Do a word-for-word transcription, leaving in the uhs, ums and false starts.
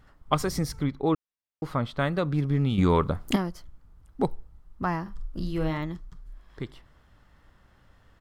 Assassin's Creed Wolfenstein da birbirini yiyor orada. Evet. Bu. Bayağı yiyor yani. Peki.